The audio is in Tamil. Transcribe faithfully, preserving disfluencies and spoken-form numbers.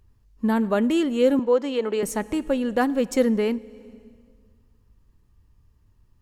நான் வண்டியில் ஏறும்போது என்னுடைய சட்டை பையில் தான் வச்சிருந்தேன்.